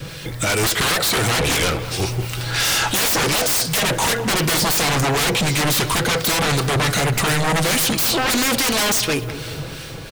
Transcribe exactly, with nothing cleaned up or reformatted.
That is correct, sir. Thank you. Lisa, let's get a quick bit of business out of the way. Can you give us a quick update on the Burbank Auditorium renovations? Well, I moved in last week.